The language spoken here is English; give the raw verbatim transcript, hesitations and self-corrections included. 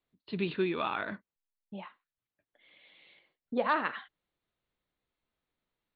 to be who you are. Yeah. Yeah.